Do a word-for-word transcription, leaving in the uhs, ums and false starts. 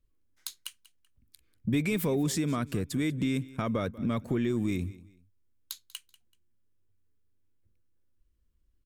Begin for Wuse Market wey dey Herbert Makole Way.